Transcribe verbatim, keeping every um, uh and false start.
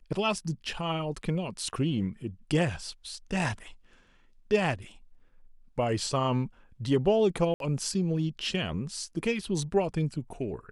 At last the child cannot scream. It gasps, "Daddy, Daddy." By some diabolical unseemly chance, the case was brought into court.